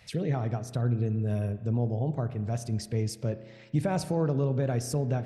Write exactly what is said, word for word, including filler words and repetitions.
It's really how I got started in the, the mobile home park investing space. But you fast forward a little bit, I sold that